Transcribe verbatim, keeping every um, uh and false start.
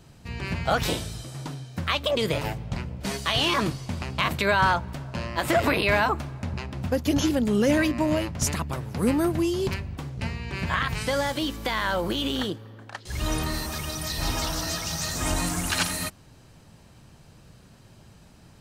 Okay, I can do this. I am, after all, a superhero. But can even Larry Boy stop a rumor weed? Hasta la vista, weedy.